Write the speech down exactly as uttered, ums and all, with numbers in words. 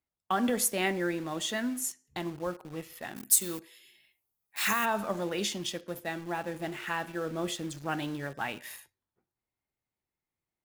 understand your emotions and work with them, to have a relationship with them rather than have your emotions running your life.